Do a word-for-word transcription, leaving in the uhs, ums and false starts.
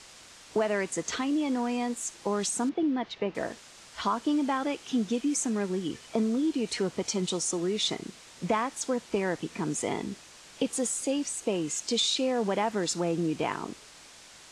Whether it's a tiny annoyance or something much bigger, talking about it can give you some relief and lead you to a potential solution. That's where therapy comes in. It's a safe space to share whatever's weighing you down.